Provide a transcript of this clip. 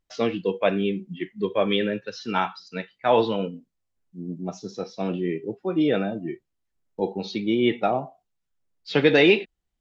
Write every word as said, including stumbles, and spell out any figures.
de dopamina, de dopamina entre as sinapses, né, que causam uma sensação de euforia, né, de vou conseguir e tal. Só que daí